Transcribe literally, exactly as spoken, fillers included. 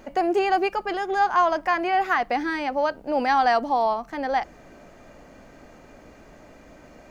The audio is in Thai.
เต็มที่แล้วพี่ก็ไปเลือกเลือกเอาละกันที่จะถ่ายไปให้อะเพราะว่าหนูไม่เอาแล้วพอแค่นั้นแหละ